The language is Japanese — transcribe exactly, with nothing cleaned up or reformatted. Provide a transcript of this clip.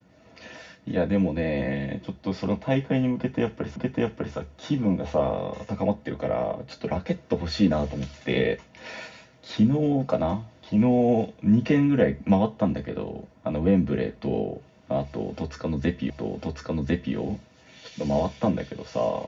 いや、でもね、ちょっとその大会に向けてやっぱり、向けてやっぱりさ、気分がさ、高まってるから、ちょっとラケット欲しいなと思って、昨日かな昨日にけんぐらい回ったんだけど、あの、ウェンブレーと、あと、戸塚のゼピオと、戸塚のゼピオ、ちょっと回ったんだけどさ、